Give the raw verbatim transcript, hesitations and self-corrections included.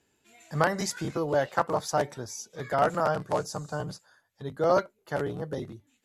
Among these people were a couple of cyclists, a gardener employed sometimes, and a girl carrying a baby.